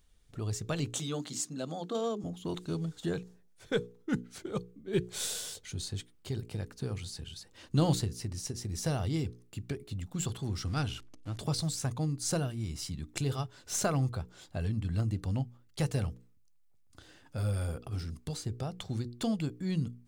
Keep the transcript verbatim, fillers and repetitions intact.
Pleurez, c'est pas les clients qui se lamentent. Oh, mon centre commercial fermé. Je sais, quel, quel acteur, je sais, je sais. Non, c'est, c'est, des, c'est des salariés qui, qui, du coup, se retrouvent au chômage. Hein, trois cent cinquante salariés ici, de Clara Salanca, à la une de l'Indépendant catalan. Euh, je ne pensais pas trouver tant de unes